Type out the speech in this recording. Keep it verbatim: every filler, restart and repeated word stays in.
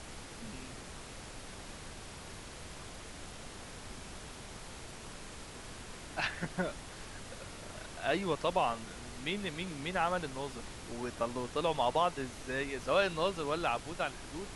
ايوه طبعا. مين مين مين عمل الناظر وطل- وطلعوا مع بعض ازاي، سواء الناظر ولا عبود على الحدود.